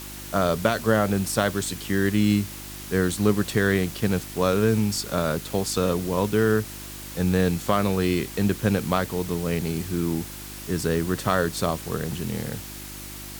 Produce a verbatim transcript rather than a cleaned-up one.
uh, background in cybersecurity. There's libertarian Kenneth Blevins, uh, Tulsa welder, and then finally independent Michael Delaney, who is a retired software engineer.